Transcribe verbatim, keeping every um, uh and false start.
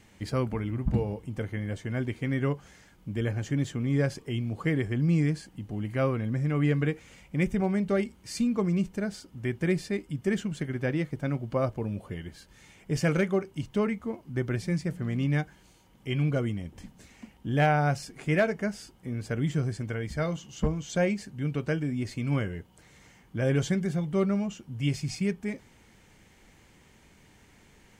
realizado por el Grupo Intergeneracional de Género de las Naciones Unidas e InMujeres del MIDES y publicado en el mes de noviembre. En este momento hay cinco ministras de trece y tres subsecretarías que están ocupadas por mujeres. Es el récord histórico de presencia femenina en un gabinete. Las jerarcas en servicios descentralizados son seis de un total de diecinueve. La de los entes autónomos, diecisiete